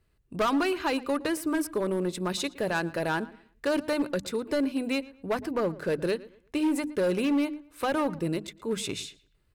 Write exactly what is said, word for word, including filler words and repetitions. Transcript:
Bombay high courts منٛز قونوٗنٕچ مشق کران کران کٔر تٔمۍ اچھوتن ہٕنٛدِ وۄتھٕ بَو خٲطرٕ تِہنٛزِ تعلیٖمہِ فروغ دِنٕچ کوٗشش۔